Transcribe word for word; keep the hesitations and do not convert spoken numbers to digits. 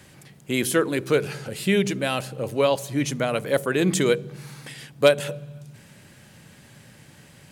He certainly put a huge amount of wealth, a huge amount of effort into it, but